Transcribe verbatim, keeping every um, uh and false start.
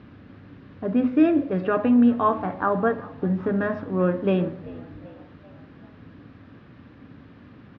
Addisyn is dropping me off at Albert Winsemius Lane